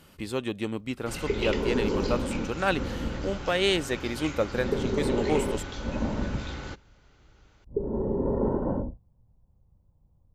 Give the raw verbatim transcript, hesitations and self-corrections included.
Episodio di omobitransfobia viene riportato sui giornali, un paese che risulta al trentacinquesimo posto